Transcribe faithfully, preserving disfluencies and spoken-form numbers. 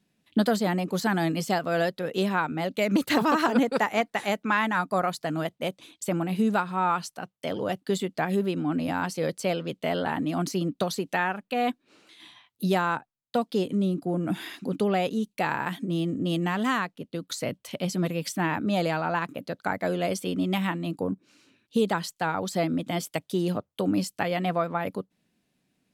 No tosiaan niin kuin sanoin, niin siellä voi löytyä ihan melkein mitä vaan, että, että, että mä aina olen korostanut, että, että semmoinen hyvä haastattelu, että kysytään hyvin monia asioita, selvitellään, niin on siinä tosi tärkeä. Ja toki niin kun, kun tulee ikää, niin, niin nämä lääkitykset, esimerkiksi nämä mielialalääkkeet, jotka on aika yleisiä, niin nehän niin kun hidastaa useimmiten sitä kiihottumista ja ne voi vaikuttaa